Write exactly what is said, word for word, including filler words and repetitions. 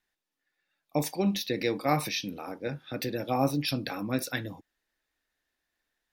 Aufgrund der geographischen Lage hatte der Rasen schon damals eine